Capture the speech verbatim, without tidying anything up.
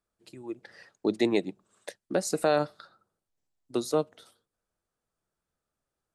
وال- والدنيا دي. بس ف بالظبط.